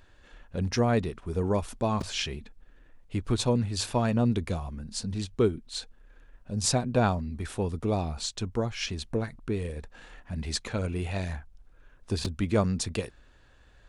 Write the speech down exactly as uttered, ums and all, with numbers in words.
and dried it with a rough bath sheet. He put on his fine undergarments and his boots, and sat down before the glass to brush his black beard and his curly hair, that had begun to get